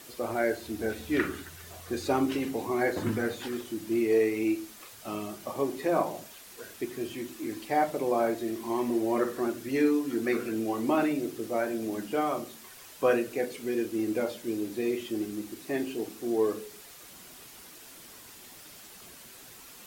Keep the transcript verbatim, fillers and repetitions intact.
What's the highest and best use? To some people, highest and best use would be a, uh, a hotel, because you, you're capitalizing on the waterfront view, you're making more money, you're providing more jobs, but it gets rid of the industrialization and the potential for